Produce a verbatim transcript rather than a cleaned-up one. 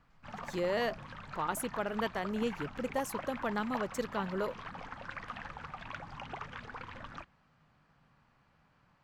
ஏ, பாசி படர்ந்த தண்ணியை எப்படித்தான் சுத்தம் பண்ணாம வச்சிருக்காங்களோ.